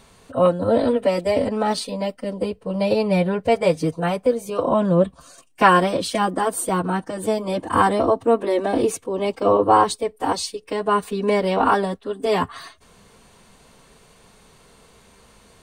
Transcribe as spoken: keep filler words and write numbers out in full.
Onur îl vede în mașină când îi pune inelul pe deget. Mai târziu Onur, care și-a dat seama că Zeynep are o problemă, îi spune că o va aștepta și că va fi mereu alături de ea.